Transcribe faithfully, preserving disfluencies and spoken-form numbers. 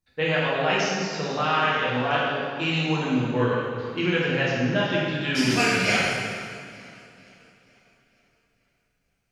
They have a license to lie and libel anyone in the world, even if it has nothing to do with you.